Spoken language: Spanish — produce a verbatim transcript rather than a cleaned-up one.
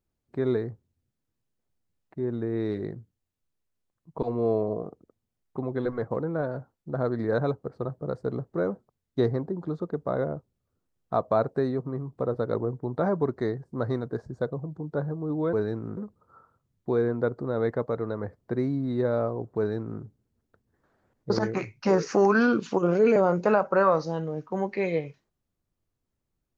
que le, que le, como, como que le mejoren la- las habilidades a las personas para hacer las pruebas. Y hay gente incluso que paga aparte ellos mismos para sacar buen puntaje, porque imagínate, si sacas un puntaje muy bueno, pueden, pueden darte una beca para una maestría o pueden, O sea, eh, que, que es full, full relevante la prueba, o sea, no es como que,